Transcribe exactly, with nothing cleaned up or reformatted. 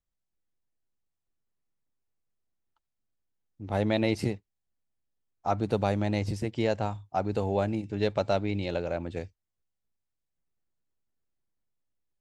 भाई मैंने इसी अभी तो भाई मैंने इसी से किया था। अभी तो हुआ नहीं, तुझे पता भी नहीं है लग रहा है मुझे।